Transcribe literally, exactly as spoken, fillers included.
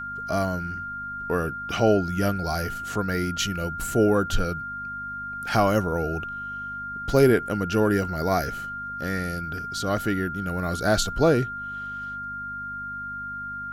um, or whole young life from age, you know, four to however old, played it a majority of my life. And so I figured, you know, when I was asked to play,